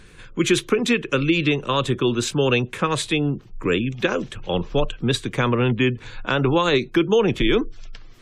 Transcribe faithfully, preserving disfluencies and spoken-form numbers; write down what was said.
which has printed a leading article this morning casting grave doubt on what Mister Cameron did and why. Good morning to you.